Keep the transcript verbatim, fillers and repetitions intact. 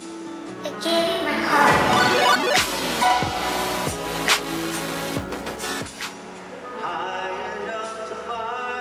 It gave my heart.